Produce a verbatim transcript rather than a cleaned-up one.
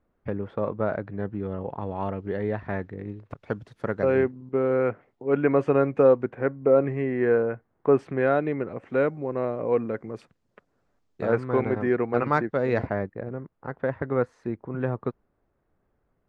حلو، سواء بقى اجنبي او أو عربي، اي حاجه. ايه انت بتحب تتفرج على ايه؟ طيب آه، قول لي مثلا انت بتحب انهي آه، قسم يعني من الافلام وانا اقول لك مثلا. يا عايز عم انا كوميدي انا معاك رومانسي في اي بتاع. حاجه، انا معاك في اي حاجه بس يكون لها قصه.